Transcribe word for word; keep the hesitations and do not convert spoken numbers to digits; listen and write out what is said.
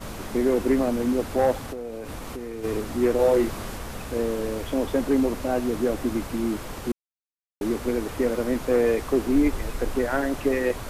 scrivevo prima nel mio post eh, che gli eroi eh, sono sempre immortali agli occhi di chi, io credo che sia veramente così, perché anche